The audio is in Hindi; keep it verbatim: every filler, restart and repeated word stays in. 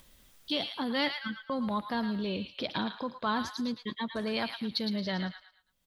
कि अगर आपको मौका मिले कि आपको पास्ट में जाना पड़े या फ्यूचर में जाना पड़े,